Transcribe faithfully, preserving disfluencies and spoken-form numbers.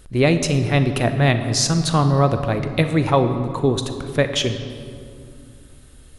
The eighteen handicap man has sometime or other played every hole in the course to perfection.